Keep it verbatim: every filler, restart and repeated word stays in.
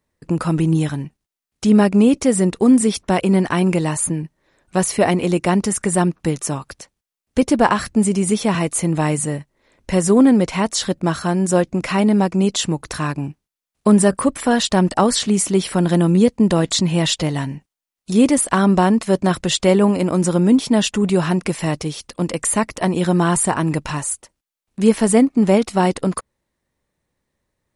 kombinieren. Die Magnete sind unsichtbar innen eingelassen, was für ein elegantes Gesamtbild sorgt. Bitte beachten Sie die Sicherheitshinweise. Personen mit Herzschrittmachern sollten keine Magnetschmuck tragen. Unser Kupfer stammt ausschließlich von renommierten deutschen Herstellern. Jedes Armband wird nach Bestellung in unserem Münchner Studio handgefertigt und exakt an Ihre Maße angepasst. Wir versenden weltweit und